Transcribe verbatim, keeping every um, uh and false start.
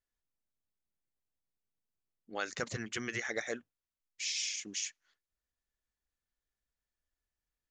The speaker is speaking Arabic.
والكابتن الجيم دي حاجه حلوه. مش مش